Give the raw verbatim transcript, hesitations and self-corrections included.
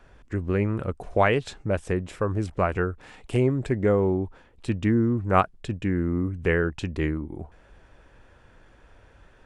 Dribbling a quiet message from his bladder, came to go, to do, not to do, there to do.